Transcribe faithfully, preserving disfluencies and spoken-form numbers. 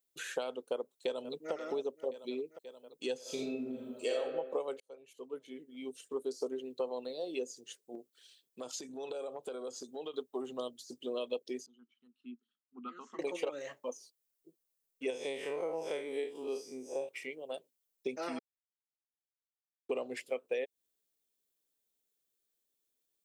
puxado, cara, porque era muita coisa pra ver, e assim, era uma prova diferente todo dia, e os professores não estavam nem aí, assim, tipo, na segunda era a matéria da segunda, depois na disciplina da terça já tinha que mudar totalmente a é. E assim, certinho, né, tem que ah. procurar uma estratégia.